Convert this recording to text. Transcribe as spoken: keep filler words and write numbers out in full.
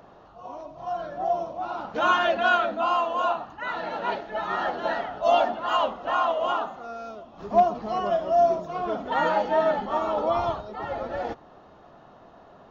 Keine Mauer! Und auf Dauer! Auf Europa! Keine Mauer!